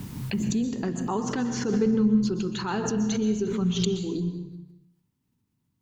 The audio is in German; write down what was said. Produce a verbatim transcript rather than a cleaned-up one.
Es dient als Ausgangsverbindung zur Totalsynthese von Steroiden.